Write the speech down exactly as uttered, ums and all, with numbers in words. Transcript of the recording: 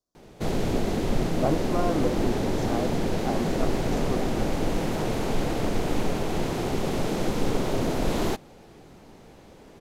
Manchmal möchte ich die Zeit einfach zurücknehmen.